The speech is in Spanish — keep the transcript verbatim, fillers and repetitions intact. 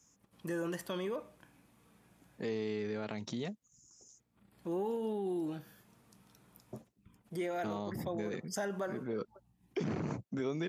¿De dónde es tu amigo? Eh, de Barranquilla. Uh. Llévalo, no, por favor, de, sálvalo. De, de, ¿De dónde